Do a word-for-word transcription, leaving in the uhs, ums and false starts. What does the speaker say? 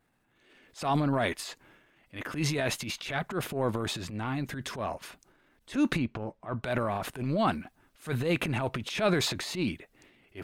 Solomon writes in Ecclesiastes chapter four, verses nine through twelve, "Two people are better off than one, for they can help each other succeed. If